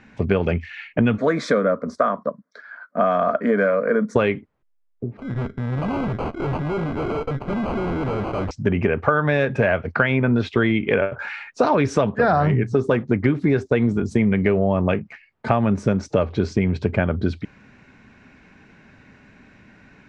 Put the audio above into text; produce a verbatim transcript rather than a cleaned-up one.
the building, and the police showed up and stopped them. Uh, you know, and it's like, did he get a permit to have the crane in the street? You know, it's always something. Yeah. Right? It's just like the goofiest things that seem to go on. Like common sense stuff just seems to kind of just be